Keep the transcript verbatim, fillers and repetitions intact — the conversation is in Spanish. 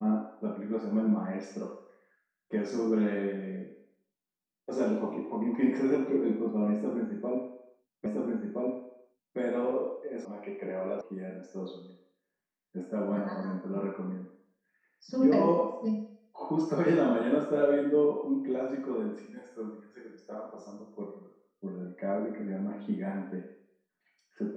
Ah, la película se llama El Maestro, que es sobre, o sea, el Joaquin, Joaquin Phoenix es el, el protagonista principal, protagonista principal, pero es una que creó la tecnología en Estados Unidos. Está buena también, te la recomiendo. Súper, Yo sí. justo hoy en la mañana estaba viendo un clásico del cine estadounidense que me estaban pasando por, por el cable que se llama Gigante. Se